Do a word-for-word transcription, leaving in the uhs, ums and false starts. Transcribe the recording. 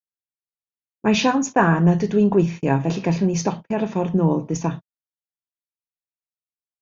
Mae siawns da nad ydw i'n gweithio, felly gallwn ni stopio ar y ffordd nôl dydd Sadwrn.